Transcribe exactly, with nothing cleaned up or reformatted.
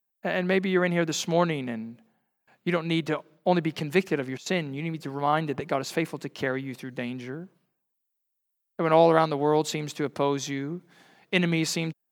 And maybe you're in here this morning and you don't need to only be convicted of your sin. You need to be reminded that God is faithful to carry you through danger. And when all around the world seems to oppose you, enemies seem